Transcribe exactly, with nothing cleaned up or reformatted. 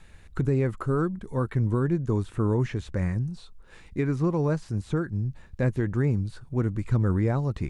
Could they have curbed or converted those ferocious bands? It is little less than certain that their dreams would have become a reality.